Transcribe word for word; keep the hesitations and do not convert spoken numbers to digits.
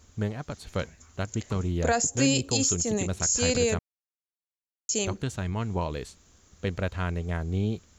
เมืองแอปเปิลสฟอร์ดรัฐวิกตอเรียโดยมีกงสุลกิตติมศักดิ์ไทยประจำดรไซมอนวอลเลซเป็นประธานในงานนี้